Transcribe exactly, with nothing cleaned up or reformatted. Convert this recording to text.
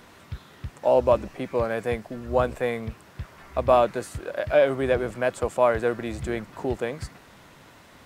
all about the people, and I think one thing about this, everybody that we've met so far is everybody's doing cool things.